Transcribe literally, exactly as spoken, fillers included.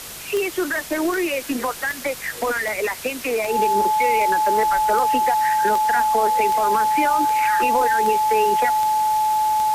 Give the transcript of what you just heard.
Sí, es un reaseguro y es importante, bueno, la, la gente de ahí del Museo de Anatomía Patológica nos trajo esa información y bueno, y este ya